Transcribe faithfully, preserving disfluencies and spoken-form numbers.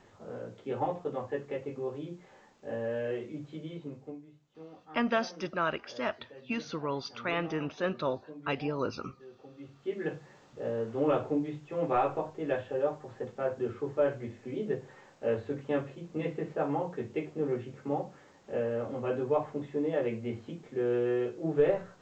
euh, qui rentrent dans cette catégorie euh, utilisent une combustion and thus did not accept Husserl's transcendental idealism. De combustible euh, dont la combustion va apporter la chaleur pour cette phase de chauffage du fluide, euh, ce qui implique nécessairement que technologiquement euh, on va devoir fonctionner avec des cycles euh, ouverts